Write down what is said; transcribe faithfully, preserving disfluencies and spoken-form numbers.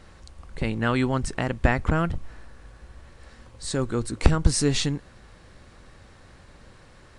Okay, now you want to add a background. So go to composition,